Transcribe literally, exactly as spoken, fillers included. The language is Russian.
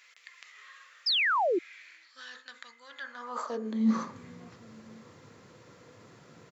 ладно, погода на выходных.